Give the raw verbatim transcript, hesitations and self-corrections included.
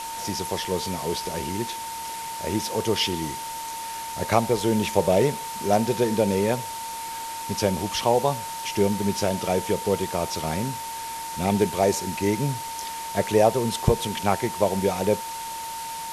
diese verschlossene Auster erhielt. Er hieß Otto Schily. Er kam persönlich vorbei, landete in der Nähe mit seinem Hubschrauber, stürmte mit seinen drei, vier Bodyguards rein, nahm den Preis entgegen, erklärte uns kurz und knackig, warum wir alle